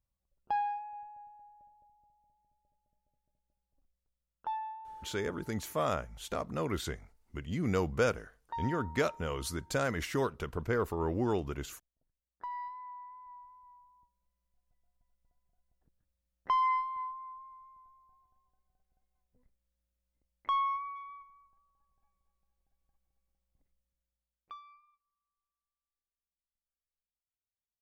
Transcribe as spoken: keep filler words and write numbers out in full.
Say everything's fine, stop noticing, but you know better, and your gut knows that time is short to prepare for a world that is